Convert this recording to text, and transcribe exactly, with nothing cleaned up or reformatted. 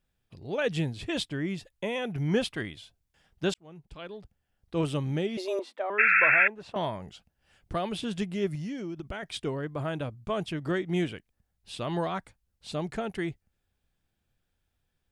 Legends, Histories, and Mysteries. This one, titled Those Amazing Stories Behind the Songs, promises to give you the backstory behind a bunch of great music. Some rock, some country,